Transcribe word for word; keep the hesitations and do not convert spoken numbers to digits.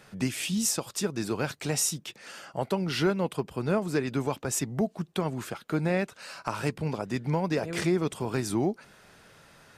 Défi, sortir des horaires classiques. En tant que jeune entrepreneur, vous allez devoir passer beaucoup de temps à vous faire connaître, à répondre à des demandes et à et créer oui. votre réseau.